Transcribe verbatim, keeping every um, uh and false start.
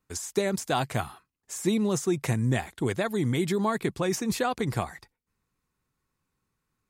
Stamps dot com. Seamlessly connect with every major marketplace and shopping cart.